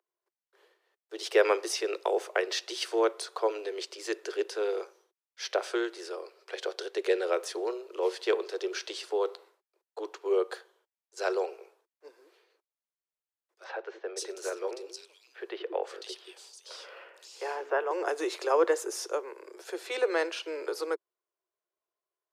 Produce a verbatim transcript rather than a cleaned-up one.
würde ich gerne mal ein bisschen auf ein Stichwort kommen, nämlich diese dritte Staffel, diese vielleicht auch dritte Generation, läuft ja unter dem Stichwort Good Work Salon. Mhm. Was hat es denn mit dem Salon für dich auf sich? Ja, Salon, also ich glaube, das ist ähm, für viele Menschen so eine